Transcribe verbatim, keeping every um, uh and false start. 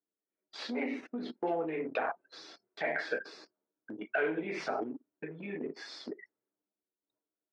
Smith was born in Dallas, Texas, and the only son of Eunice Smith.